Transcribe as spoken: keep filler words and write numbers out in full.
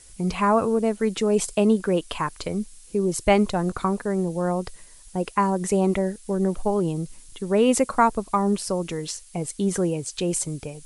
and how it would have rejoiced any great captain who was bent on conquering the world, like Alexander or Napoleon, to raise a crop of armed soldiers as easily as Jason did.